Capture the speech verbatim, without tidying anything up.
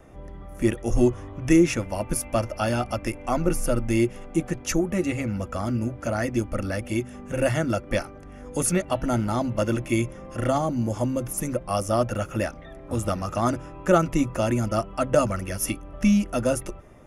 ਫਿਰ ਉਹ ਦੇਸ਼ ਵਾਪਸ ਪਰਤ ਆਇਆ ਅਤੇ ਅੰਮ੍ਰਿਤਸਰ ਦੇ ਇੱਕ ਛੋਟੇ ਜਿਹੇ ਮਕਾਨ ਨੂੰ ਕਿਰਾਏ ਦੇ ਉੱਪਰ ਲੈ ਕੇ ਰਹਿਣ ਲੱਗ ਪਿਆ। ਉਸਨੇ ਆਪਣਾ ਨਾਮ ਬਦਲ ਕੇ ਰਾਮ ਮੁਹੰਮਦ ਸਿੰਘ ਆਜ਼ਾਦ ਰੱਖ ਲਿਆ। ਉਸ ਦਾ ਮਕਾਨ ਕ੍ਰਾਂਤੀਕਾਰੀਆਂ ਦਾ ਅੱਡਾ ਬਣ ਗਿਆ ਸੀ। ਤੀਹ ਅਗਸਤ